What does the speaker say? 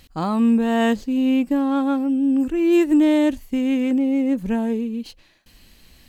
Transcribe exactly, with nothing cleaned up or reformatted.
Ambell i ganrif nerthyn efraich,